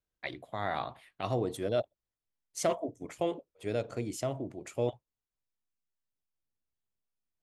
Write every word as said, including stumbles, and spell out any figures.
哪一块儿啊？然后我觉得相互补充，我觉得可以相互补充。